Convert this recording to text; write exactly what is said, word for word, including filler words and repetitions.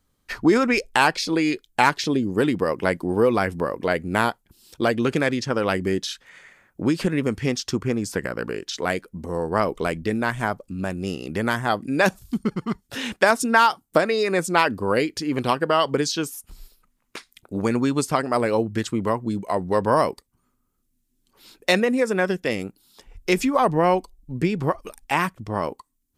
We would be actually, actually really broke, like real life broke, like not, like looking at each other like, bitch, we couldn't even pinch two pennies together, bitch. Like, broke. Like, did not have money. Did not have nothing. That's not funny and it's not great to even talk about, but it's just, when we was talking about like, oh, bitch, we broke, we are, we're broke. And then here's another thing. If you are broke, be broke, act broke.